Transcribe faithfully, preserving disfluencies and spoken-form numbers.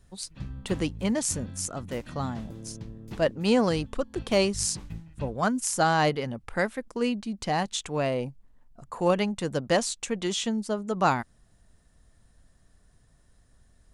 to the innocence of their clients, but merely put the case for one side in a perfectly detached way, according to the best traditions of the bar.